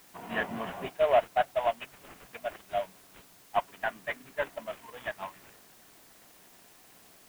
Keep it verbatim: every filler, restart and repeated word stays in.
Diagnostica l'estat d'elements del sistema Selenium, aplicant tècniques de mesura i anàlisi.